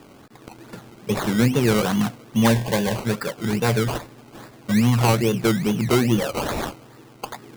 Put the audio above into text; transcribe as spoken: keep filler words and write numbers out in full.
El siguiente diagrama muestra a las localidades en un radio de de Big Bear.